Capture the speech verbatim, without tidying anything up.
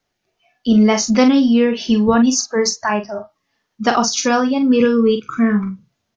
In less than a year he won his first title, the Australian middleweight crown.